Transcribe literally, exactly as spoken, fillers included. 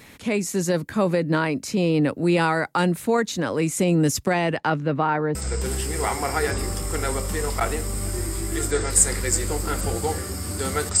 cases of COVID nineteen, we are unfortunately seeing the spread of the virus.